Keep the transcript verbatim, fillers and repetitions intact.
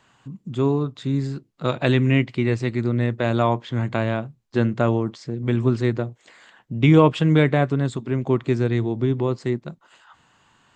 जो चीज एलिमिनेट की, जैसे कि तूने पहला ऑप्शन हटाया जनता वोट से, बिल्कुल सही था। डी ऑप्शन भी हटाया तूने सुप्रीम कोर्ट के जरिए, वो भी बहुत सही था।